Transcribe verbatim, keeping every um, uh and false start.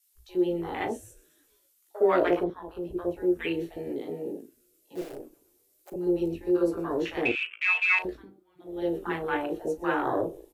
doing this, or like I'm helping people through grief and, and you know, moving through those emotions. I kind of want to live my life as well